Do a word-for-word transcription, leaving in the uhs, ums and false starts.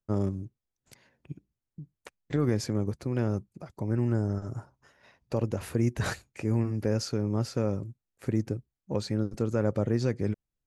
Um, Creo que se me acostumbra a comer una torta frita, que es un pedazo de masa frito, o si no, torta a la parrilla, que es